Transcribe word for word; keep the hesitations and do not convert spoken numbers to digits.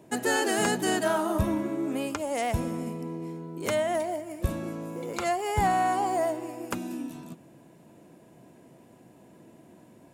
On me, yeah, yeah, yeah.